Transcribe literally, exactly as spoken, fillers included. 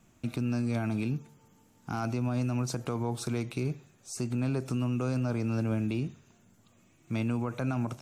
ാണെങ്കിൽ ആദ്യമായി നമ്മൾ set top ബോക്സിലേക്ക് സിഗ്നൽ എത്തുന്നുണ്ടോ എന്നറിയുന്നതിന് വേണ്ടി മെനു ബട്ടൺ അമർത്തി